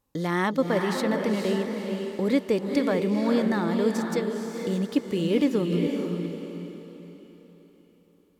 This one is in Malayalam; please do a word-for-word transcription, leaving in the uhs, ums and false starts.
ലാബ് പരീക്ഷണത്തിനിടയിൽ ഒരു തെറ്റ് വരുമോയെന്ന് ആലോചിച്ച് എനിക്ക് പേടി തോന്നുന്നു.